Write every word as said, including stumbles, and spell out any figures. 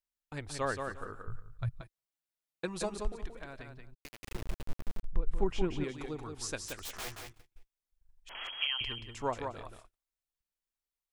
I am sorry, sorry for her. I, I, and was and on was the point, point of adding, adding, but fortunately a glimmer of sense restrained me. She became dry enough.